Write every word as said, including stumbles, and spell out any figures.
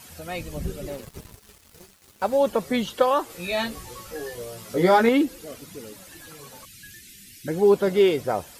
Samay ko mo daw. Amo to fish to? Iyan. Ayani? Nagbuto gi isa.